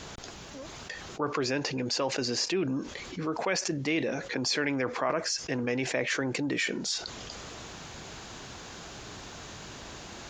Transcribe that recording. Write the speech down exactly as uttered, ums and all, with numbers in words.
Representing himself as a student, he requested data concerning their products and manufacturing conditions.